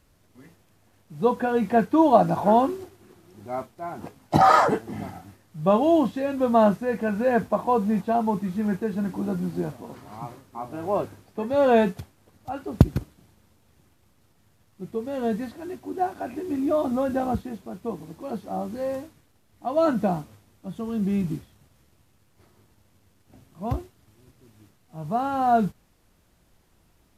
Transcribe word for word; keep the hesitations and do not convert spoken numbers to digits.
זו קריקטורה, נכון? גאוותן. ברור שאין במעשה כזה פחות מ-תשע מאות תשעים ותשע נקודות מזויפות. עבירות. זאת אומרת, אל תוסיף. זאת אומרת, יש כאן נקודה אחת למיליון, לא יודע מה שיש פה טוב, אבל כל השאר זה הוונטה, מה שאומרים ביידיש. נכון? אבל